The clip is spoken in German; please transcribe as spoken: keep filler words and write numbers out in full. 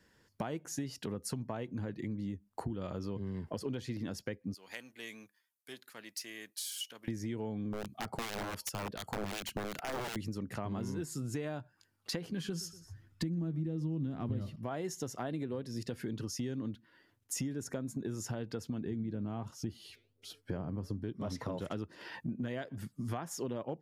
Bike-Sicht oder zum Biken halt irgendwie cooler. Also mhm. aus unterschiedlichen Aspekten. So Handling, Bildqualität, Stabilisierung, Akkulaufzeit, Akkumanagement, all möglichen so ein Kram. Mhm. Also es ist ein sehr technisches Ding mal wieder so, ne? Aber ja. ich weiß, dass einige Leute sich dafür interessieren und Ziel des Ganzen ist es halt, dass man irgendwie danach sich ja einfach so ein Bild machen konnte. Also naja, was oder ob